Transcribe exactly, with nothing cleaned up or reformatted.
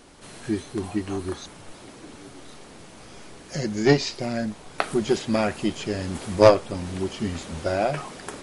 Please do this. At this time we just mark each end bottom, which means back,